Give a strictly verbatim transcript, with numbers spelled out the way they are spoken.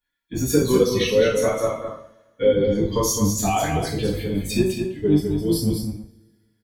Es ist ja so, dass die Steuerzahler äh, diese Kosten zahlen, das wird ja finanziert über diesen großen